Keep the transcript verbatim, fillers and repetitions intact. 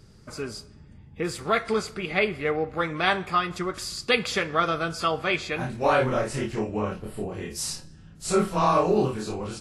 His reckless behavior will bring mankind to extinction rather than salvation. And why would I take your word before his? So far, all of his orders